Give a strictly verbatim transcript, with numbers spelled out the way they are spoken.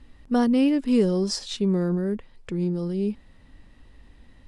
"My native hills," she murmured dreamily.